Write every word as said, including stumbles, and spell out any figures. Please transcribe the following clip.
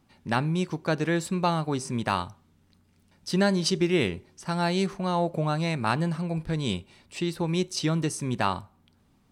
남미 국가들을 순방하고 있습니다. 지난 이십일일 상하이 훙아오 공항의 많은 항공편이 취소 및 지연됐습니다.